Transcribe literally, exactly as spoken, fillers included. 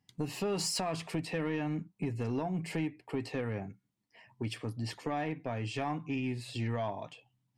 The first such criterion is the long trip criterion, which was described by Jean-Yves Girard.